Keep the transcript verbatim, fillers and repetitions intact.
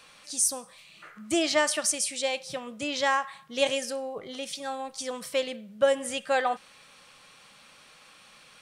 qui sont déjà sur ces sujets, qui ont déjà les réseaux, les financements, qui ont fait les bonnes écoles en